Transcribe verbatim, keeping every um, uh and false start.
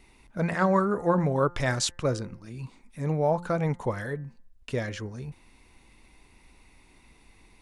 An hour or more passed pleasantly, and Walcott inquired, casually,